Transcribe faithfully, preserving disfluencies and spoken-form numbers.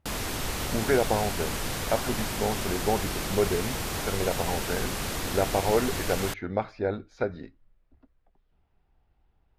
Ouvrez la parenthèse. Applaudissements sur les bancs du groupe Modem. Fermez la parenthèse. La parole est à Monsieur Martial Saddier.